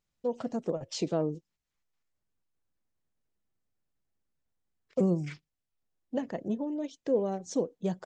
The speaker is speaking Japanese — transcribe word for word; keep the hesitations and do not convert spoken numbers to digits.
の方とは違う。うん。なんか日本の人は、そう、役